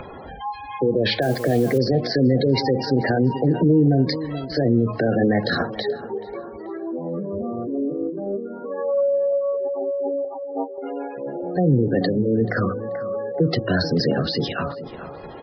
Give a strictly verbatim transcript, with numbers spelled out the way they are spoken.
wo der Staat keine Gesetze mehr durchsetzen kann und niemand seinen Mitbürger mehr traut. Mein lieber Domenico, bitte passen Sie auf sich auf.